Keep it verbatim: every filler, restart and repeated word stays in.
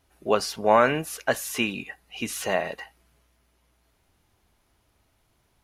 "Was once a sea," he said.